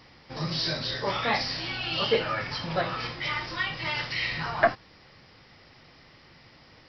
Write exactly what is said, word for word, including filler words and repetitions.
Okay. Okay. Bye.